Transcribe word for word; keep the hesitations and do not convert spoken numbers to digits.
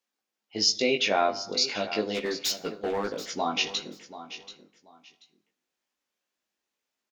His day job was calculator to the Board of Longitude.